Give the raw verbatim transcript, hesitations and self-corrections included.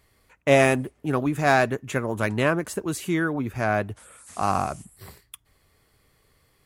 And, you know, we've had General Dynamics that was here. We've had, uh,